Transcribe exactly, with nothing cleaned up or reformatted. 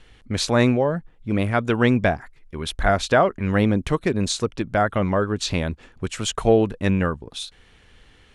Miss Langmore, you may have the ring back. It was passed out, and Raymond took it and slipped it back on Margaret's hand, which was cold and nerveless.